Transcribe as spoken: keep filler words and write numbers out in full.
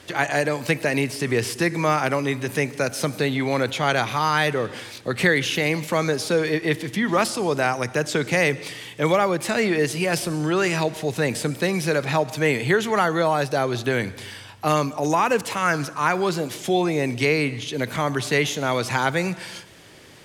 I, I don't think that needs to be a stigma. I don't need to think that's something you want to try to hide or or carry shame from it. So if, if you wrestle with that, like that's okay. And what I would tell you is he has some really helpful things, some things that have helped me. Here's what I realized I was doing. Um, a lot of times I wasn't fully engaged in a conversation I was having